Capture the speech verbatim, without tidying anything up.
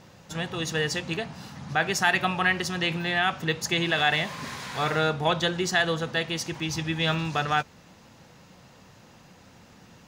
इसमें, तो इस वजह से ठीक है। बाकी सारे कंपोनेंट इसमें देख लेना आप फिलिप्स के ही लगा रहे हैं, और बहुत जल्दी शायद हो सकता है कि इसकी पीसीबी भी हम बनवा